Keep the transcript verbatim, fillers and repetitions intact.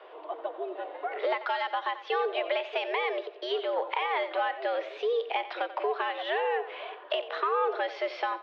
La collaboration du blessé même, il ou elle doit aussi être courageux et prendre ce sang